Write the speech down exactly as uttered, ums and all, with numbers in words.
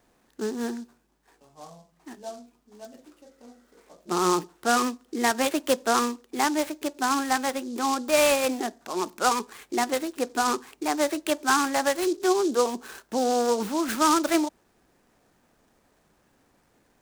Pan, pan, l'Amérique est pan, l'Amérique est pan, l'Amérique dondaine. Pan, pan, l'Amérique est pan, l'Amérique est pan, l'Amérique dondon. Pour vous, je vendrai mon...